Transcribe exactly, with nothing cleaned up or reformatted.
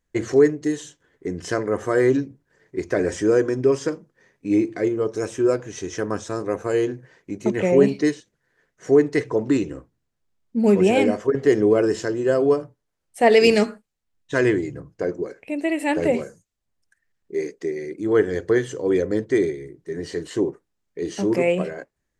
Hay fuentes en San Rafael, está la ciudad de Mendoza y hay una otra ciudad que se llama San Rafael y tiene Ok, fuentes, fuentes con vino. muy O sea, la bien. fuente en lugar de salir agua, Sale es, vino. sale vino, tal cual, Qué tal interesante. cual. Este, y bueno, después obviamente tenés el sur. El Ok. sur para